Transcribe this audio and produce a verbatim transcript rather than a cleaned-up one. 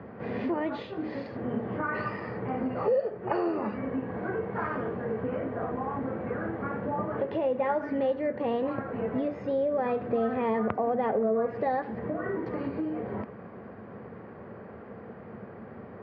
Fudge. Okay, that was major pain. You see, like, they have all that little stuff.